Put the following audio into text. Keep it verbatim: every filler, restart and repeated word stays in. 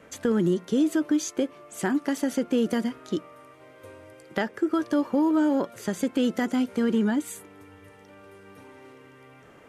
等に継続して参加させていただき、落語と法話をさせていただいております。